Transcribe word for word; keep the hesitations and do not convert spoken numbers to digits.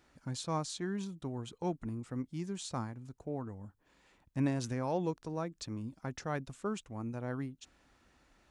I saw a series of doors opening from either side of the corridor, and as they all looked alike to me, I tried the first one that I reached.